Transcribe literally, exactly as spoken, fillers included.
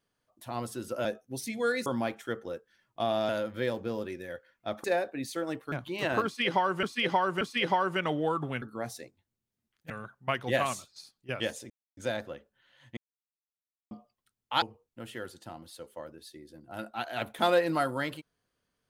Thomas's. Uh, we'll see where he's for Mike Triplett uh, availability there. Uh, but he's certainly per- yeah. the Percy Harvin, Percy Harvin, Percy Harvin Award winner, progressing. Or Michael yes. Thomas. Yes, yes, exactly. I no shares of Thomas so far this season. I, I, I've kind of in my ranking